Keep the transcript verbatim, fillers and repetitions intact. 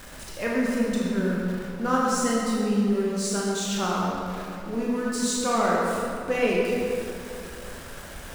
Everything to her, not a cent to me nor the son's child. We were to starve, beg,